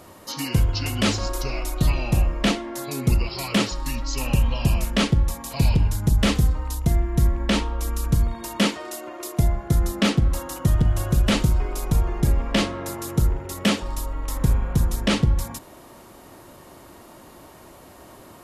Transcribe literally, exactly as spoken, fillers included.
T N Genesis dot com, home of the hottest beats online. Holla.